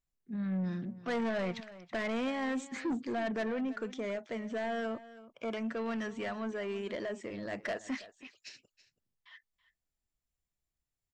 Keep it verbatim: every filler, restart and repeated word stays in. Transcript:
Mm, pues a ver, tareas, la verdad lo único que había pensado era en cómo nos íbamos a dividir el aseo en la casa.